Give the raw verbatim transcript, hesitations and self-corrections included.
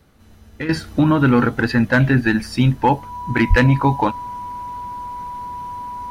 Es uno de los representantes del synthpop británico contemporáneo.